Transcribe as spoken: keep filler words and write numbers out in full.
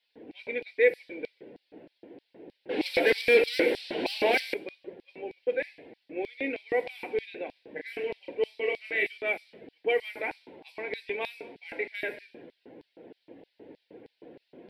কতগুলো কাটে পৰ্যন্ত মুঠতে মইনি নগৰৰ পৰা আঁতৰি নাযাওঁ। সেইকাৰণে মোৰ শত্ৰুসকলৰ কাৰণে এইটো এটা দুখৰ বাৰ্তা। আপোনালোকে যিমান পাৰ্টি খাই আছে